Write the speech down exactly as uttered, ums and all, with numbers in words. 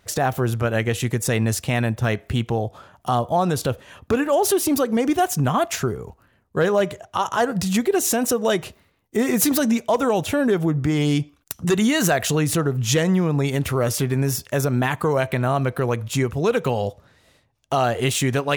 staffers, but I guess you could say Niskanen type people uh, on this stuff. But it also seems like maybe that's not true, right? Like, I, I don't, did you get a sense of like, it, it seems like the other alternative would be that he is actually sort of genuinely interested in this as a macroeconomic or like geopolitical uh, issue that like